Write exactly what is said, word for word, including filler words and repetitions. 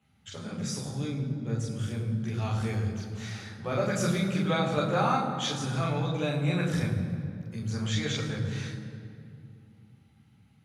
יש לכם ושוכרים בעצמכם דירה אחרת. ועדת הכספים קיבלה החלטה שצריכה מאוד לעניין אתכם, אם זה מה שיש לכם.